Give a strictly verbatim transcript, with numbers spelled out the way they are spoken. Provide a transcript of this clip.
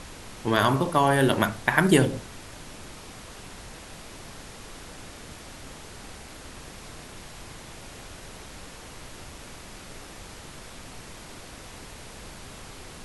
Mà ông có coi Lật Mặt tám chưa?